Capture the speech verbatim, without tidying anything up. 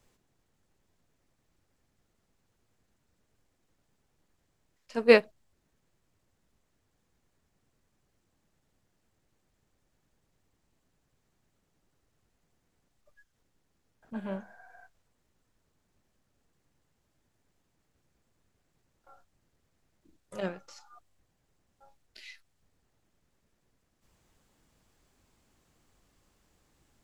Tabii. Hı hı. Evet.